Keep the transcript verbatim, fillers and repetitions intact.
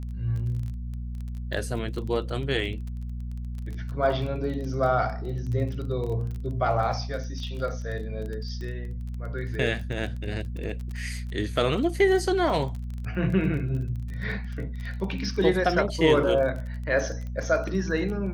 Hum. Essa é muito boa também. Eu fico imaginando eles lá, eles dentro do, do palácio assistindo a série, né? Deve ser uma doideira. Eles falando, não fiz isso não. Por que que escolheram essa ator? Né? Essa, essa atriz aí não,